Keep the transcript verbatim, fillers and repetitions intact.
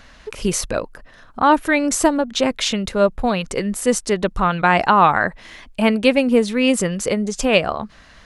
he spoke, offering some objection to a point insisted upon by R, and giving his reasons in detail.